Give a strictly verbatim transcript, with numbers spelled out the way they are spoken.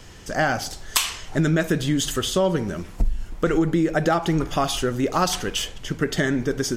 asked and the methods used for solving them, but it would be adopting the posture of the ostrich to pretend that this is